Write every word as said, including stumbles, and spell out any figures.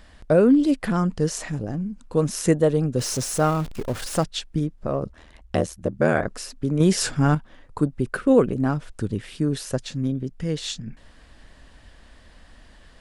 Only Countess Helen, considering the society of such people as the Bergs beneath her, could be cruel enough to refuse such an invitation.